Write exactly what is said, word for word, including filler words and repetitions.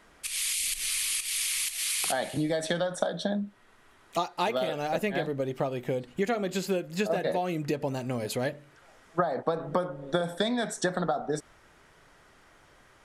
All right, can you guys hear that sidechain? I, I can. I think okay? everybody probably could. You're talking about just the just okay. that volume dip on that noise, right? Right, but but the thing that's different about this